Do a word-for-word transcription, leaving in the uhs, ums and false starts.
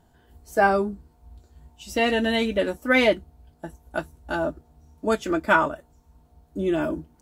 So she said it needed a thread, a, a, a whatchamacallit, you know,